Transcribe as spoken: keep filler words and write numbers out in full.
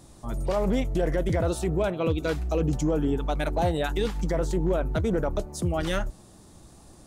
kurang lebih di harga tiga ratus ribuan kalau kita kalau dijual di tempat merek lain ya, itu tiga ratus ribuan, tapi udah dapat semuanya